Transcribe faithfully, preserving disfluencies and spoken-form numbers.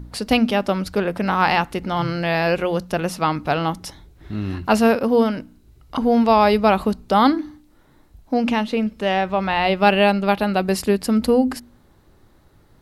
Så tänker jag att de skulle kunna ha ätit någon rot eller svamp eller något. Mm. Alltså hon, hon var ju bara sjutton. Hon kanske inte var med i varenda, vartenda beslut som togs.